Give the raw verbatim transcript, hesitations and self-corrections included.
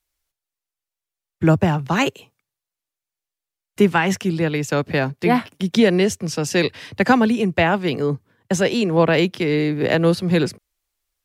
Blåbærvej. Det er vejskilte, jeg læser op her. Det ja. giver næsten sig selv. Der kommer lige en bærvinget. Altså en, hvor der ikke øh, er noget som helst